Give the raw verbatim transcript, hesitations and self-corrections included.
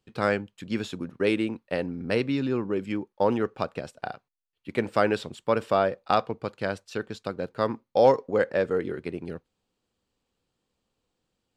time to give us a good rating and maybe a little review on your podcast app. You can find us on Spotify, Apple Podcasts, circus talk dot com, or wherever you're getting your